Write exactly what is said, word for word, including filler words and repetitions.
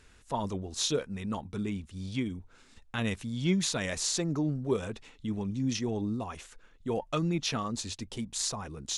Father will certainly not believe you. And if you say a single word, you will lose your life. Your only chance is to keep silence.